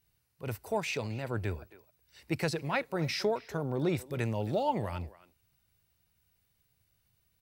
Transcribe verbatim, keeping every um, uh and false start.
But of course you'll never do it, because it might bring short-term relief, but in the long run,